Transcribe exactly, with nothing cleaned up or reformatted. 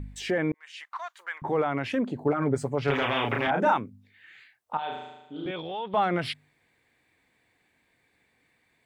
שהן משיקות בין כל האנשים, כי כולנו בסופו של דבר בני אדם. אז לרוב האנשים